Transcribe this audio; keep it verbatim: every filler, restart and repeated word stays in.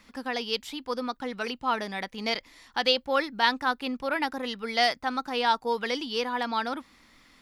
விளக்குகளை ஏற்றி பொதுமக்கள் வழிபாடு நடத்தினர். அதேபோல் பாங்காக்கின் புறநகரில் உள்ள தமகையா கோவிலில் ஏராளமானோர்